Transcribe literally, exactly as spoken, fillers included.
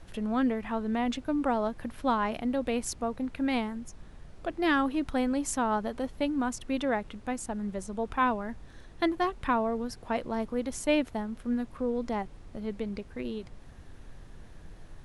often wondered how the magic umbrella could fly and obey spoken commands, but now he plainly saw that the thing must be directed by some invisible power, and that power was quite likely to save them from the cruel death that had been decreed.